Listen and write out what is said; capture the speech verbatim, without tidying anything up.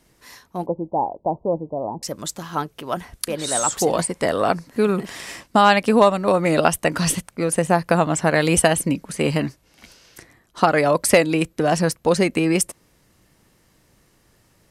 Onko sitä, tai suositellaan semmoista hankkivan pienille lapsille? Suositellaan, kyllä. Mä oon ainakin huomannut omien lasten kanssa, että kyllä se sähköhammasharja lisäsi niin kuin siihen harjaukseen liittyvää sellaista positiivista.